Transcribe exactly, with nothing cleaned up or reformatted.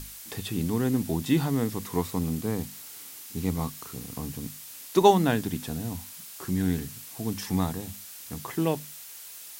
대체 이 노래는 뭐지? 하면서 들었었는데 이게 막 그런 좀 뜨거운 날들 있잖아요. 금요일 혹은 주말에 그냥 클럽